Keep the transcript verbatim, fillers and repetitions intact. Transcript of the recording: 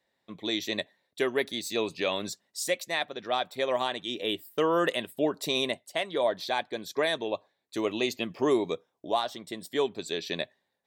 completion to Ricky Seals-Jones. Sixth snap of the drive, Taylor Heinicke, a third and fourteen, ten-yard shotgun scramble to at least improve Washington's field position.